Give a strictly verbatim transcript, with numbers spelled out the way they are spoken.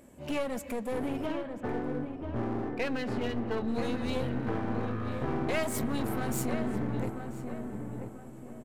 ¿Quieres que te diga que me siento muy bien? Es muy fácil.